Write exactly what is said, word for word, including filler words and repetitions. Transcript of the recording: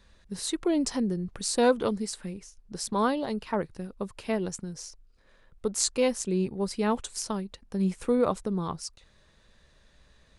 The superintendent preserved on his face the smile and character of carelessness, but scarcely was he out of sight than he threw off the mask.